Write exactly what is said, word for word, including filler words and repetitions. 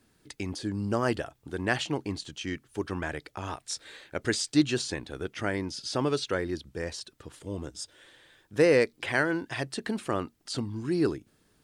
into NIDA, the National Institute for Dramatic Arts, a prestigious centre that trains some of Australia's best performers. There, Karen had to confront some really